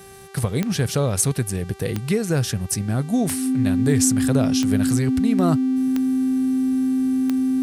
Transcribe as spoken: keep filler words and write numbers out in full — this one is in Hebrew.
כבר ראינו שאפשר לעשות את זה בתאי גזע שנוציא מהגוף, נהנדס מחדש ונחזיר פנימה,